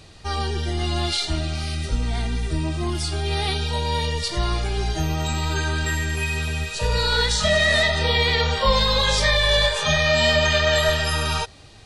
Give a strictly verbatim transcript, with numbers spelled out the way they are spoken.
这是天